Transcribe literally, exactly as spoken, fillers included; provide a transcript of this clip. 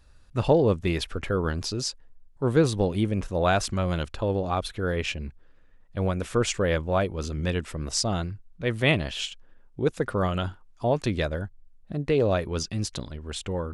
The whole of these protuberances were visible even to the last moment of total obscuration, and when the first ray of light was emitted from the sun, they vanished with the corona altogether, and daylight was instantly restored.